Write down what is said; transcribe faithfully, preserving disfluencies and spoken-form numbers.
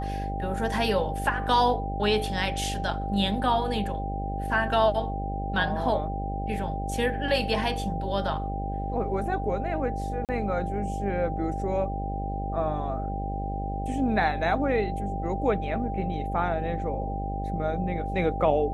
比如说它有发糕，我也挺爱吃的，年糕那种发糕、馒头哦，这种，其实类别还挺多的。我我在国内会吃那个，就是比如说，呃，就是奶奶会，就是比如过年会给你发的那种什么那个那个糕，